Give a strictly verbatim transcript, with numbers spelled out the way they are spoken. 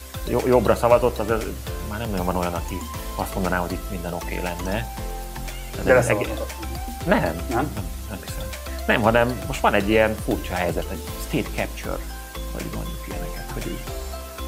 jobbra szavazott, az, az már nem nagyon van olyan, aki azt mondaná, hogy itt minden oké okay lenne. De ez egész... nem, nem, nem, nem hiszem. Nem, hanem most van egy ilyen furcsa helyzet, egy state capture, vagy mondjuk ilyeneket, hogy úgy